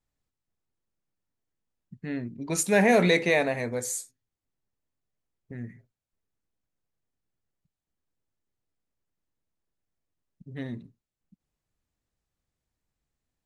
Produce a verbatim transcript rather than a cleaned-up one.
हम्म, घुसना है और लेके आना है बस। हम्म। हम्म।